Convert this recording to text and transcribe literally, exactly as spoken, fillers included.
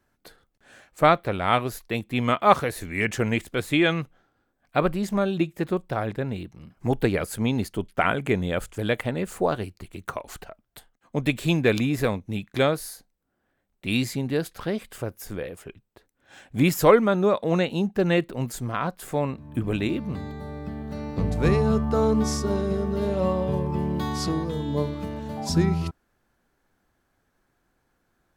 Vater Lars denkt immer, ach, es wird schon nichts passieren. Aber diesmal liegt er total daneben. Mutter Jasmin ist total genervt, weil er keine Vorräte gekauft hat. Und die Kinder Lisa und Niklas, die sind erst recht verzweifelt. Wie soll man nur ohne Internet und Smartphone überleben? Und wer dann seine Augen zumacht, sich